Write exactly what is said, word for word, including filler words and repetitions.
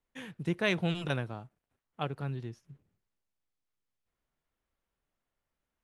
でかい本棚がある感じです。